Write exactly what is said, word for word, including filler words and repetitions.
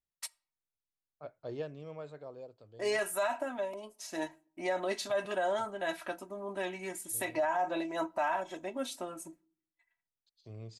A- Aí anima mais a galera também, né? Exatamente. E a noite vai durando, né? Fica todo mundo ali Sim, sossegado, alimentado, é bem gostoso. sim,